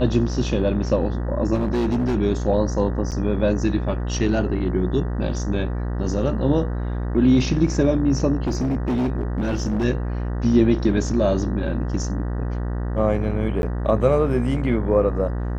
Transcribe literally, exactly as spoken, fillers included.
acımsı şeyler. Mesela o Adana'da yediğimde böyle soğan salatası ve benzeri farklı şeyler de geliyordu Mersin'e nazaran, ama böyle yeşillik seven bir insanın kesinlikle gidip Mersin'de bir yemek yemesi lazım yani, kesinlikle. Aynen öyle. Adana'da dediğin gibi bu arada.